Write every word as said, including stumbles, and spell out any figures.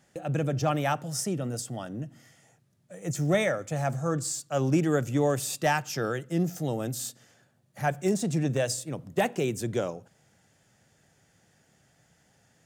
A bit of a Johnny Appleseed on this one. It's rare to have heard a leader of your stature and influence have instituted this, you know, decades ago.